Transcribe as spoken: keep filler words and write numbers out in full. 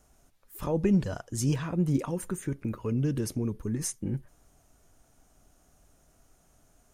Frau Binder, Sie haben die aufgeführten Gründe des Monopolisten